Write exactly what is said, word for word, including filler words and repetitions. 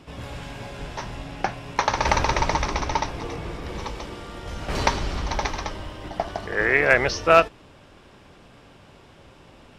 Okay, I missed that.